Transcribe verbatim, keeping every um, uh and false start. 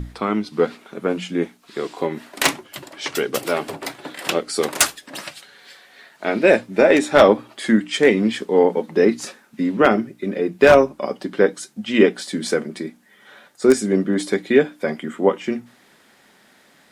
times, but eventually it'll come straight back down like so. And there, that is how to change or update the RAM in a Dell Optiplex G X two seventy. So this has been Bruce Tech here. Thank you for watching.